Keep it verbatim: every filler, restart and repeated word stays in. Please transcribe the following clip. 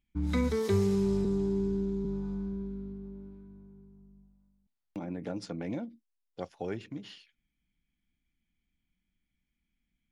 Eine ganze Menge. Da freue ich mich.